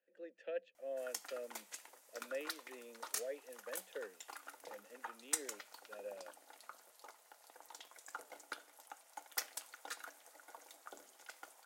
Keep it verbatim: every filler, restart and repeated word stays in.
touch on some amazing white inventors and engineers that uh,